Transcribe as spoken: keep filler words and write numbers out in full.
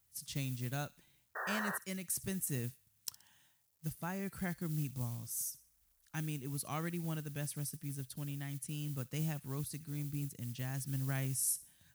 to change it up, and it's inexpensive. The firecracker meatballs. I mean, it was already one of the best recipes of twenty nineteen, but they have roasted green beans and jasmine rice,